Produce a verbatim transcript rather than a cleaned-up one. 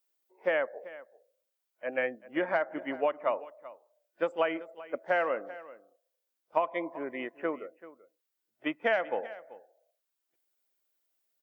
careful. And then you have to be watch out. Just like the parents talking to the children. Be careful.